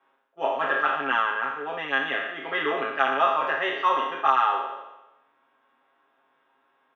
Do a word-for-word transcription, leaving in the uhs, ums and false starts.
เขาบอกว่ามันจะพัฒนานะเพราะว่าไม่งั้นเนี่ยพี่ก็ไม่รู้เหมือนกันว่าเขาจะให้เข้าอีกหรือเปล่า